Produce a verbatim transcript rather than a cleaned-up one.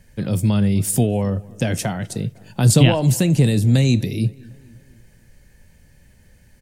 of money for their charity. And so yeah. what I'm thinking is maybe